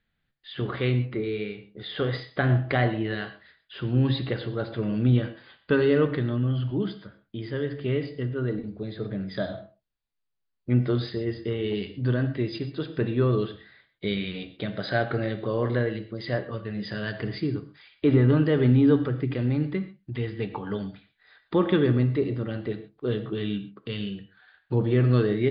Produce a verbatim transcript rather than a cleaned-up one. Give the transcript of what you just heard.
Su gente, eso es tan cálida, su música, su gastronomía, pero hay algo que no nos gusta. ¿Y sabes qué es? Es la delincuencia organizada. Entonces, eh, durante ciertos periodos eh, que han pasado con el Ecuador, la delincuencia organizada ha crecido. ¿Y de dónde ha venido prácticamente? Desde Colombia. Porque obviamente durante el, el- el- el gobierno de